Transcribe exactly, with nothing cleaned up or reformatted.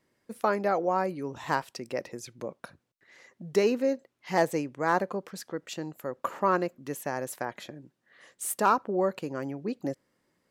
To find out why, you'll have to get his book. David has a radical prescription for chronic dissatisfaction. Stop working on your weakness.